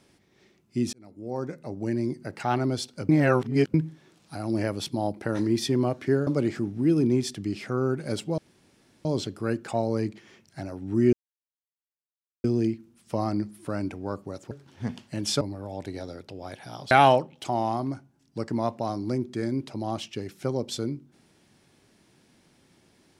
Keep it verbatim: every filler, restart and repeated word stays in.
He's an award-winning economist. I only have a small paramecium up here. Somebody who really needs to be heard, as well as a great colleague and a really, really fun friend to work with. And so we're all together at the White House. Out, Tom. Look him up on LinkedIn, Tomas J. Philipson.